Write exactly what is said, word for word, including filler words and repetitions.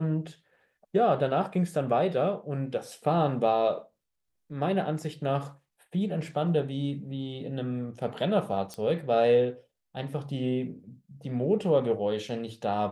Und ja, danach ging es dann weiter und das Fahren war meiner Ansicht nach viel entspannter wie, wie in einem Verbrennerfahrzeug, weil einfach die, die Motorgeräusche nicht da